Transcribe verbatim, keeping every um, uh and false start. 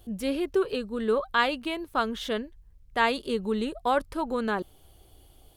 যেহেতু এগুলো আইগেনফাংশন, তাই এগুলি অর্থোগোনাল।